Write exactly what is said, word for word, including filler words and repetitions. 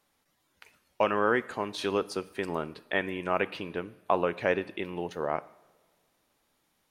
Honorary consulates of Finland and the United Kingdom are located in Lautourt.